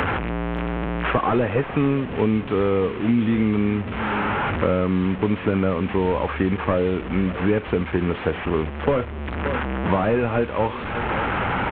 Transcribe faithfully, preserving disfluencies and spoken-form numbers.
für alle Hessen und äh, umliegenden ähm, Bundesländer und so auf jeden Fall ein sehr zu empfehlendes Festival. Voll. Weil halt auch